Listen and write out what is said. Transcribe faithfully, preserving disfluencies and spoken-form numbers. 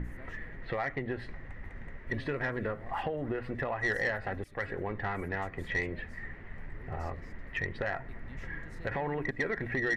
So I can just, instead of having to hold this until I hear S, I just press it one time and now I can change, uh, change that. If I want to look at the other configuration,